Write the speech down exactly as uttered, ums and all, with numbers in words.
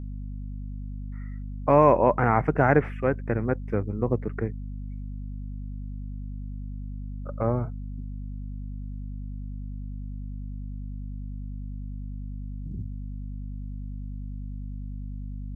اه اه انا على فكرة عارف شوية كلمات باللغة التركية. اه